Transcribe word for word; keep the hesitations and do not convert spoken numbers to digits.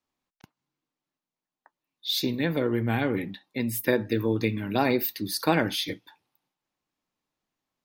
She never remarried, instead devoting her life to scholarship.